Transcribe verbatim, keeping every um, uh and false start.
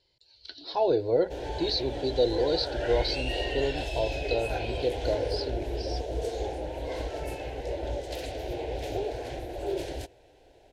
However, this would be the lowest grossing film of the Naked Gun series.